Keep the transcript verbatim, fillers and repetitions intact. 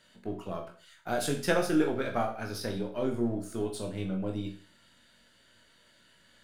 Football Club. Uh, so tell us a little bit about, as I say, your overall thoughts on him and whether you